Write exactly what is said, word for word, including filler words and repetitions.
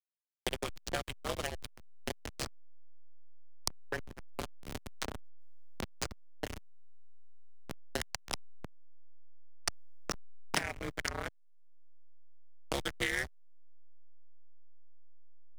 Moving on over here.